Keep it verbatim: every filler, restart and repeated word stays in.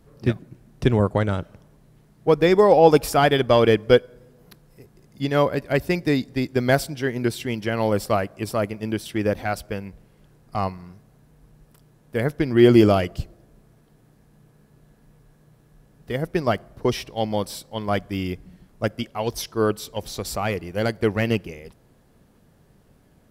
Did, no. Didn't work. Why not? Well, they were all excited about it, but you know, I, I think the, the the messenger industry in general is like is like an industry that has been, um, there have been really like, they have been like pushed almost on like the like the outskirts of society. They're like the renegade.